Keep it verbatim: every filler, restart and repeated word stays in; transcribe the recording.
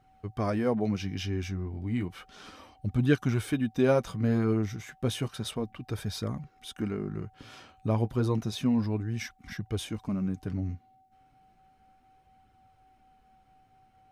Heu, par ailleurs, bon, moi, j'ai j'ai je oui, on peut dire que je fais du théâtre, mais heu, je suis pas sûr que ça soit tout à fait ça. Parce que le le la représentation aujourd'hui, je je suis pas sûr qu'on en ait tellement